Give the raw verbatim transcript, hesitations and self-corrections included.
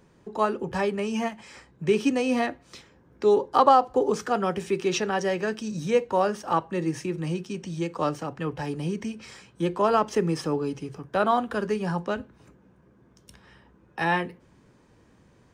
Call उठाई नहीं है, देखी नहीं है, तो अब आपको उसका नोटिफिकेशन आ जाएगा कि ये कॉल्स आपने रिसीव नहीं की थी, ये कॉल्स आपने उठाई नहीं थी, ये कॉल आपसे मिस हो गई थी। तो टर्न ऑन कर दे यहाँ पर एंड